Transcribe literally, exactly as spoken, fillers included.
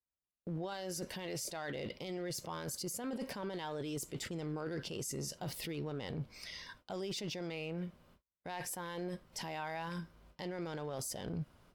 was kind of started in response to some of the commonalities between the murder cases of three women, Alicia Germain, Roxanne Tayari, and Ramona Wilson.